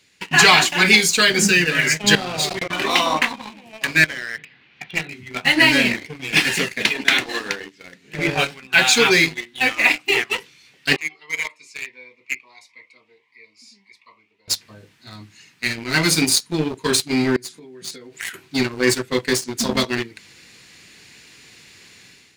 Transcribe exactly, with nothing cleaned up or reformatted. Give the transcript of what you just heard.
Josh, what he was trying to say there is Josh. Oh. And then Eric. I can't leave you out. And then, and then you. It's okay. In that order, exactly. Uh, actually, okay. I think I would have to say the, the people aspect of it is, is probably the best part. Um, and when I was in school, of course, when you're in school, we're so, you know, laser focused, and it's all about learning the